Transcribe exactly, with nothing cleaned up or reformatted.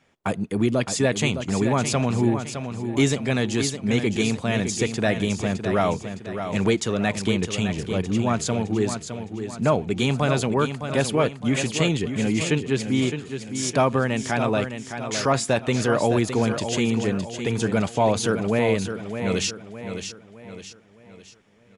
I, we'd like to see that change. Like you know, we want someone who, someone who isn't going to just make a game plan and stick to that game plan throughout and wait till the next game to change it. Like, we want someone who is, no, the game plan doesn't work. Guess what? You should change it. You know, you shouldn't just be stubborn and kind of like trust that things are always going to change and things are going to fall a certain way. And, you know, the